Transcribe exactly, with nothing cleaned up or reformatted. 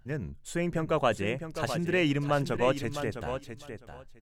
는 수행평가 과제에 자신들의 이름만 적어 제출했다.